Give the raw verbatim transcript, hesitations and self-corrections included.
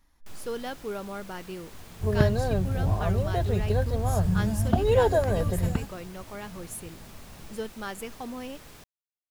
চোলাপুৰমৰ বাদেও কাঞ্চীপুৰম আৰু মাদুৰাইকো আঞ্চলিক ৰাজধানী হিচাপে গণ্য কৰা হৈছিল, য'ত মাজে সময়ে